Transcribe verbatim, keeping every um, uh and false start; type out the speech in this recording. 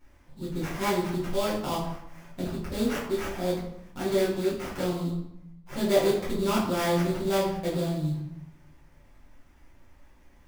with his body before it off, and he placed its head under a great stone, so that it could not rise with life again.